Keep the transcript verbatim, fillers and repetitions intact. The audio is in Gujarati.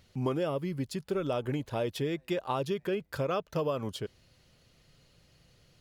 મને આવી વિચિત્ર લાગણી થાય છે કે આજે કંઈક ખરાબ થવાનું છે.